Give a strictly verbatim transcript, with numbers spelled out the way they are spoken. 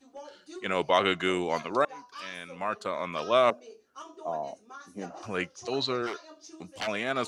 You know, Bagagu on the right and Marta on the left. Um, you know, like those are Pollyanna's